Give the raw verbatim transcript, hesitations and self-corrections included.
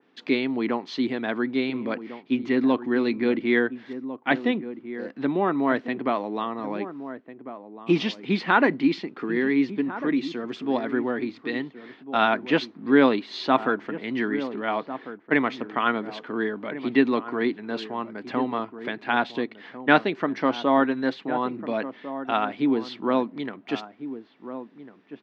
game. We don't see him every game, but he did look really good here. I think the more and more I think about Lallana, like he's just he's had a decent career. He's been pretty serviceable everywhere he's been. Uh, just really suffered from injuries throughout pretty much the prime of his career, but he did look great in this one. Mitoma, fantastic. Nothing from Trossard in this one, but uh, he was real, you know, just